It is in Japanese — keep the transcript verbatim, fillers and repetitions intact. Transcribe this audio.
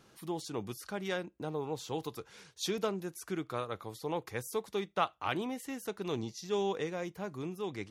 同士のぶつかり合いなどの衝突、集団で作るからこその結束といったアニメ制作の日常を描いた群像劇